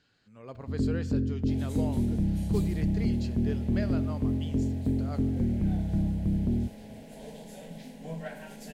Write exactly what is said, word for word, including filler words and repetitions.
La professoressa Georgina Long, co-direttrice del Melanoma Institute.